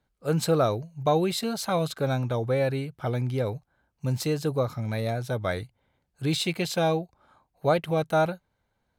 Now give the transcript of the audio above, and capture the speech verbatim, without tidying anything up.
ओनसोलाव बावैसो साहसगोनां दावबायारि फालांगियाव मोनसे जौगाखांनाया जाबाय ऋषिकेशआव व्हाइटवाटर